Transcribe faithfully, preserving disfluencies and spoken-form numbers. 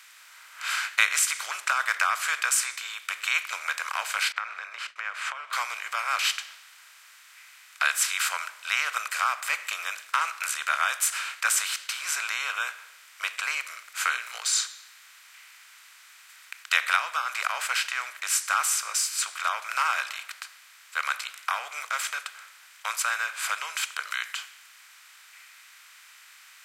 Er ist die Grundlage dafür, dass sie die Begegnung mit dem Auferstandenen nicht mehr vollkommen überrascht. Als sie vom leeren Grab weggingen, ahnten sie bereits, dass sich diese Leere mit Leben füllen muss. Der Glaube an die Auferstehung ist das, was zu glauben nahe liegt, wenn man die Augen öffnet und seine Vernunft bemüht.